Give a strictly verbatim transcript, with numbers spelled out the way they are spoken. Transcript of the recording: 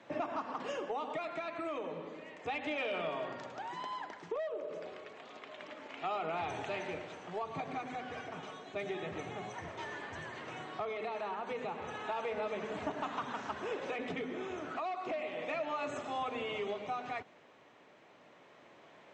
Wakaka crew, thank you. Woo. All right, thank you. Wakaka, thank you, thank you. Okay, dah, dah, habis dah, dah habis, dah habis. Thank you. Okay, that was for the Wakaka.